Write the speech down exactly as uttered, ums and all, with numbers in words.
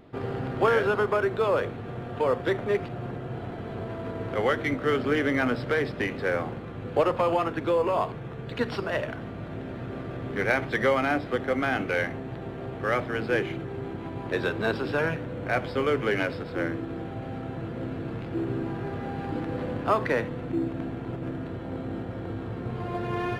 Where's everybody going? For a picnic? The working crew's leaving on a space detail. What if I wanted to go along? To get some air? You'd have to go and ask the commander for authorization. Is it necessary? Absolutely necessary. Okay.